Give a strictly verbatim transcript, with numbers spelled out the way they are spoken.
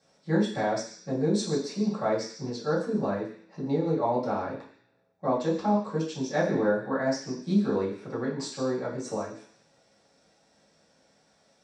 Years passed, and those who had seen Christ in his earthly life had nearly all died, while Gentile Christians everywhere were asking eagerly for the written story of his life.